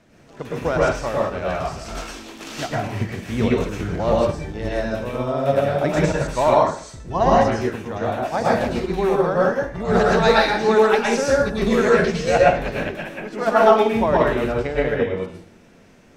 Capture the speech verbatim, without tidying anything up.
compressed carbon dioxide. Yeah, you can feel it through the gloves. Yeah, uh, I used to have scars. What? Why did you you were a burner? You were a you were an icer when you were a kid. Which was a Halloween party I was carrying with